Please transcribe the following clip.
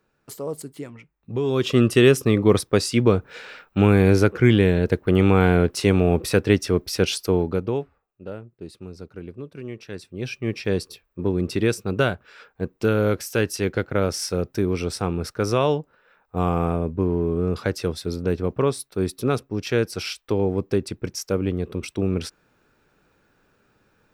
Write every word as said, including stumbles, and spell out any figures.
оставаться тем же. Было очень интересно, Егор, спасибо. Мы закрыли, я так понимаю, тему пятьдесят третьего — пятьдесят шестого годов, да, то есть мы закрыли внутреннюю часть, внешнюю часть. Было интересно, да. Это, кстати, как раз ты уже сам и сказал, а, был, хотел все задать вопрос. То есть у нас получается, что вот эти представления о том, что умер